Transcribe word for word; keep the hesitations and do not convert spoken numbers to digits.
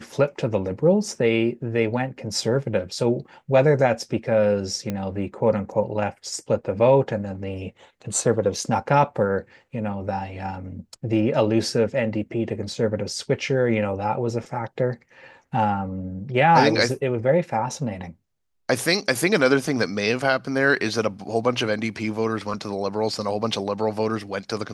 flipped to the Liberals. They they went conservative. So whether that's because, you know, the quote unquote left split the vote and then the Conservatives snuck up, or, you know, the um, the elusive N D P to Conservative switcher, you know, that was a factor. Um, yeah, it was, I, it was very fascinating. I think I think another thing that may have happened there is that a whole bunch of N D P voters went to the Liberals and a whole bunch of Liberal voters went to the